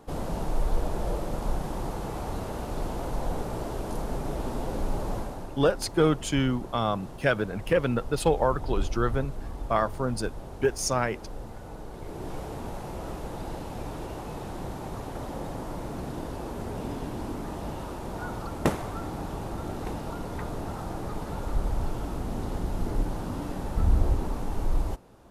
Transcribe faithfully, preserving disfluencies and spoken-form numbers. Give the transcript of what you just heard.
Let's go to um, Kevin. And Kevin, this whole article is driven by our friends at BitSight.